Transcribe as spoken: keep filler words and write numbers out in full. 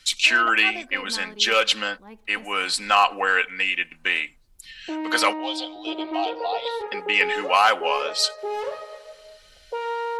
security. It was in judgment. It was not where it needed to be because I wasn't living my life and being who I was.